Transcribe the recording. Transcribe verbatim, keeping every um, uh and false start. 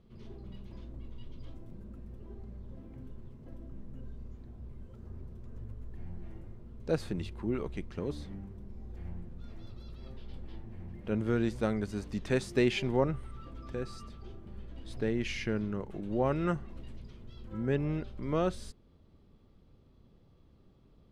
Das finde ich cool. Okay, close. Dann würde ich sagen, das ist die Test Station eins. Test Station eins. Min muss.